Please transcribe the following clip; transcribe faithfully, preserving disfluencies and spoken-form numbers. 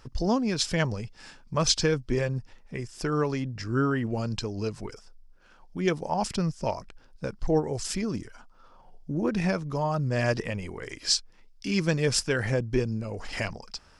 The Polonius family must have been a thoroughly dreary one to live with. We have often thought that poor Ophelia would have gone mad anyways, even if there had been no Hamlet.